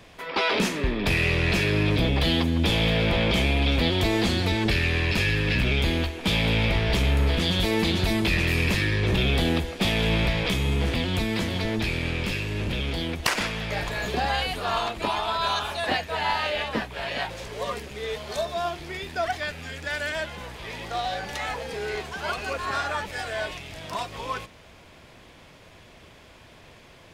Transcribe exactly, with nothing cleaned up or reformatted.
Akkor már a keres, akkor